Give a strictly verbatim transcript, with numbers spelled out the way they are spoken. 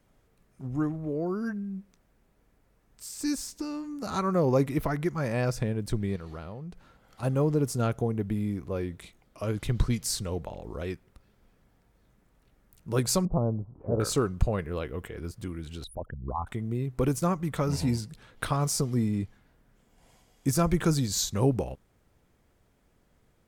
reward system. I don't know. Like, if I get my ass handed to me in a round, I know that it's not going to be like a complete snowball, right? Like, sometimes at a certain point you're like, okay, this dude is just fucking rocking me, but it's not because mm-hmm. he's constantly it's not because he's snowball.